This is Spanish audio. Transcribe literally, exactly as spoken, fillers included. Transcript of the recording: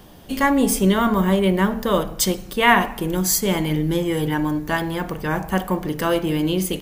Cami, si no vamos a ir en auto, chequea que no sea en el medio de la montaña, porque va a estar complicado ir y venir si